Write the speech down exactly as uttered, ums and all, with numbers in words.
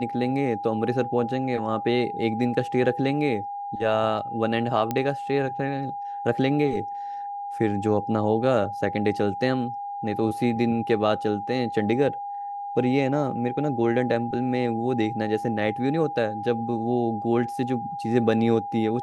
निकलेंगे तो अमृतसर पहुंचेंगे, वहाँ पे एक दिन का स्टे रख लेंगे, या वन एंड हाफ डे का स्टे रख रख लेंगे। फिर जो अपना होगा सेकंड डे चलते हैं हम, नहीं तो उसी दिन के बाद चलते हैं चंडीगढ़। पर ये है ना, मेरे को ना गोल्डन टेम्पल में वो देखना है, जैसे नाइट व्यू नहीं होता है, जब वो गोल्ड से जो चीजें बनी होती है वो